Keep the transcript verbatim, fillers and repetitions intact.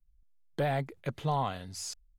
Bag appliance.